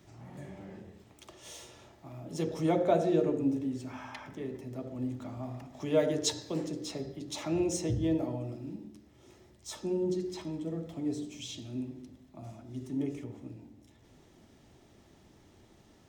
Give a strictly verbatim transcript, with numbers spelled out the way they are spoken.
이제 구약까지 여러분들이 이제 하게 되다 보니까 구약의 첫 번째 책, 이 창세기에 나오는 천지 창조를 통해서 주시는 믿음의 교훈,